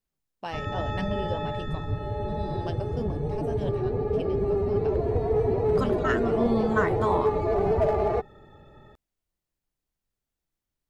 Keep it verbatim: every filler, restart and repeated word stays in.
ไปเออนั่งเรือมาที่เกาะอืมมันก็คือเหมือนถ้าจะเดินทางทีหนึ่งก็คือแบบค่อนข้างอืมหลายต่อ